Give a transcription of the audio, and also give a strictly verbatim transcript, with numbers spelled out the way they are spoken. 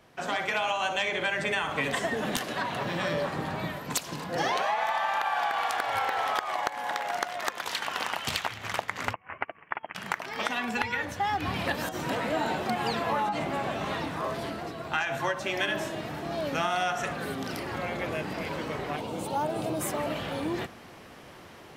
That's right, get out all that negative energy now, kids. What time is it again? I have fourteen minutes. Uh,